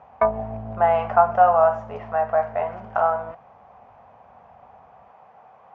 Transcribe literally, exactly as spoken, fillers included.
My encounter was with my boyfriend. Um